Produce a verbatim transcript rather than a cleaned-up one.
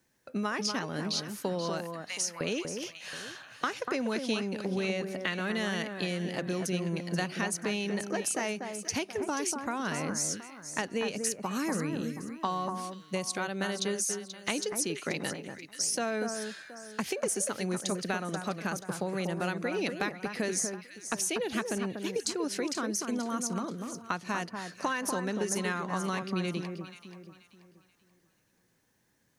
My, My challenge, challenge for, for this week, week I have been working, been working with, with an owner in a building that has been, let's say, taken by surprise at the expiry of their strata manager's agency agreement. So I think this is something we've talked about on the podcast before, Rena, but I'm bringing it back because I've seen it happen maybe two or three times in the last month. I've had clients or members in our online community